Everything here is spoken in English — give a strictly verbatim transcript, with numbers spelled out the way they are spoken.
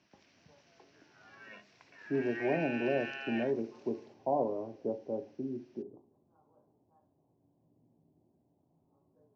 She was wearing less to notice with horror just as thieves do.